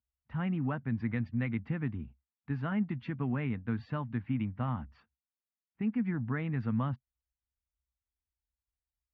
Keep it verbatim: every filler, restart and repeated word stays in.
Tiny weapons against negativity, designed to chip away at those self-defeating thoughts. Think of your brain as a muscle.